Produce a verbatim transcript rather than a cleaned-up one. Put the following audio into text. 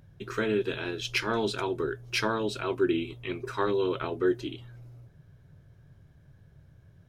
Credited as Charles Albert, Charles Alberti, and Carlo Alberti.